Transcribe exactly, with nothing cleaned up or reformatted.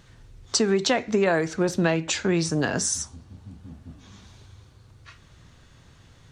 To reject the oath was made treasonous.